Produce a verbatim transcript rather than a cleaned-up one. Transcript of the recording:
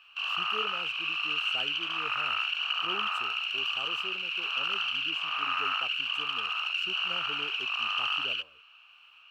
শীতের মাসগুলিতে সাইবেরীয় হাঁস, ক্রৌঞ্চ ও সারসের মতো অনেক বিদেশি পরিযায়ী পাখির জন্য সুখনা হল একটি পাখিরালয়।